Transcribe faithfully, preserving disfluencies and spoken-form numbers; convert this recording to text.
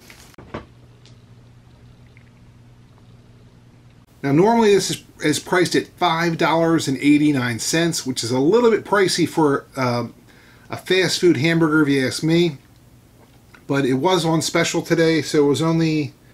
Now normally this is, is priced at five dollars and eighty-nine cents, which is a little bit pricey for um, a fast food hamburger if you ask me. But it was on special today, so it was only